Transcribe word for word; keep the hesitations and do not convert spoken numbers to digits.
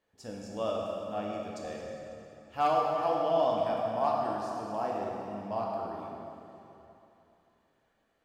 Tens love naivete. How, how long have mockers delighted in mockery?